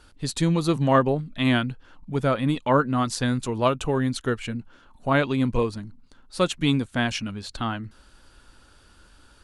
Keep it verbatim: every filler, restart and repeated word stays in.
His tomb was of marble and, without any art nonsense or laudatory inscription, quietly imposing, such being the fashion of his time.